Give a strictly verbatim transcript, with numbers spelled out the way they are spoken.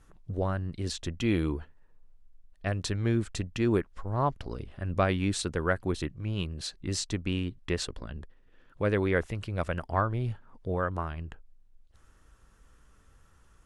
one is to do, and to move to do it promptly and by use of the requisite means is to be disciplined, whether we are thinking of an army or a mind.